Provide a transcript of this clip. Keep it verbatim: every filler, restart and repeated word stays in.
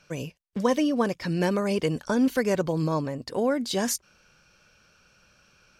Whether you want to commemorate an unforgettable moment or just